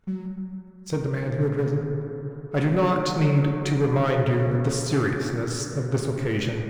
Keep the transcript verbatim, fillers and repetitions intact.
said the man who had risen. "I do not need to remind you of the seriousness of this occasion.